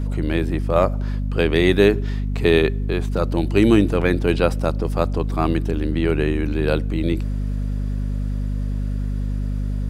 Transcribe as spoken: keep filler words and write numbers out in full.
Pochi mesi fa prevede che è stato un primo intervento, è già stato fatto tramite l'invio degli alpini.